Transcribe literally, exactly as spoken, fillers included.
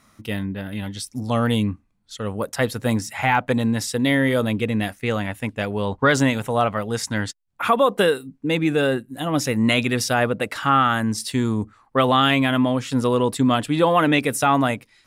And, uh, you know, just learning sort of what types of things happen in this scenario and then getting that feeling, I think that will resonate with a lot of our listeners. How about the, maybe the, I don't want to say negative side, but the cons to relying on emotions a little too much? We don't want to make it sound like